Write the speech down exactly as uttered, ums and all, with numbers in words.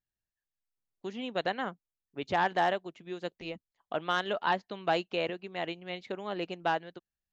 कुछ नहीं पता ना, विचारधारा कुछ भी हो सकती है। और मान लो आज तुम भाई कह रहे हो कि मैं अरेंज मैरिज करूंगा, लेकिन बाद में तुम